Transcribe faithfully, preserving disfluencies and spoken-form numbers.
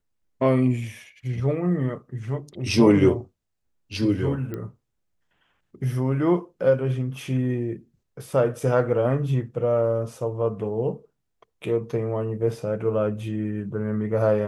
Ó, junho, ju, Julho. junho, Julho. julho. Julho era a gente sair de Serra Grande para Salvador, que eu tenho um aniversário lá de, da minha amiga